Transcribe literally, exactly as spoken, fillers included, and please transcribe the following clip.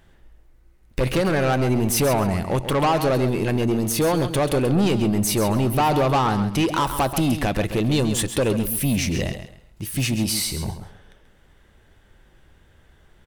perché non era la mia dimensione. Ho trovato la, la mia dimensione, ho trovato le mie dimensioni, vado avanti a fatica perché il mio è un settore difficile, difficilissimo.